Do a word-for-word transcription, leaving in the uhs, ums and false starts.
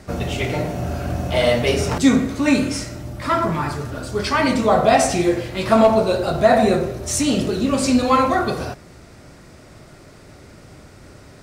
the chicken, and basically... Dude, please, compromise with us. We're trying to do our best here and come up with a, a bevy of scenes, but you don't seem to want to work with us.